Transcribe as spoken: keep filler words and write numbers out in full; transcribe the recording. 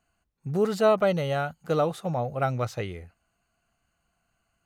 बुरजा बायनाया गोलाव समाव रां बासायो।